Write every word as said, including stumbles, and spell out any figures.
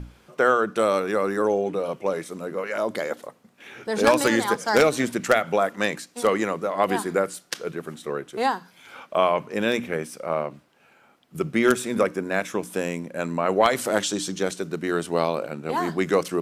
There at uh, you know, your old uh, place, and they go, yeah, okay. There's they, also used now, to, they also used to trap black minks, yeah. so you know obviously yeah. that's a different story too. Yeah. Uh, in any case, um, the beer seemed like the natural thing, and my wife actually suggested the beer as well, and uh, yeah. we, we go through